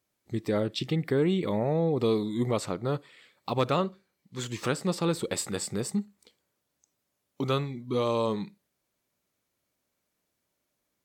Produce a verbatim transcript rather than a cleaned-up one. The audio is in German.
mit der Chicken Curry, oh, oder irgendwas halt, ne? Aber dann, so, die fressen das alles, so essen, essen, essen. Und dann, ähm,